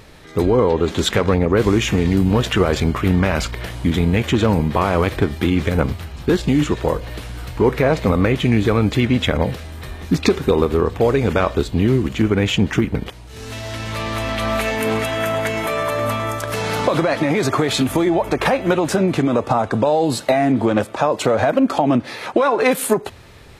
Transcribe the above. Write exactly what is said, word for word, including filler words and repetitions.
The world is discovering a revolutionary new moisturizing cream mask using nature's own bioactive bee venom. This news report, broadcast on a major New Zealand T V channel, is typical of the reporting about this new rejuvenation treatment. Welcome back. Now here's a question for you. What do Kate Middleton, Camilla Parker Bowles and Gwyneth Paltrow have in common? Well, if